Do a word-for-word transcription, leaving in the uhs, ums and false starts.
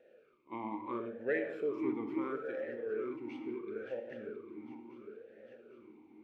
Uh, I'm grateful for the fact that you are interested in helping